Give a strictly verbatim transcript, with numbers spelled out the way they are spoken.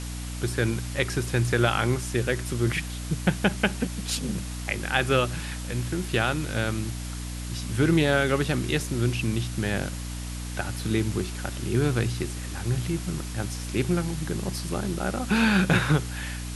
Bisschen existenzielle Angst direkt zu Beginn. Nein, also in fünf Jahren, ähm, ich würde mir, glaube ich, am ehesten wünschen, nicht mehr da zu leben, wo ich gerade lebe, weil ich hier sehr lange lebe, mein ganzes Leben lang, um genau zu sein, leider.